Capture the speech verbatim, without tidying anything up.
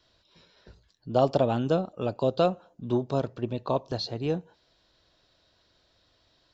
D'altra banda, la cota duu per primer cop de sèrie